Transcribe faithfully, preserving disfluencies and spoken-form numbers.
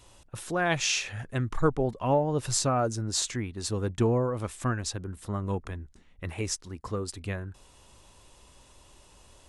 A flash empurpled all the facades in the street as though the door of a furnace had been flung open and hastily closed again.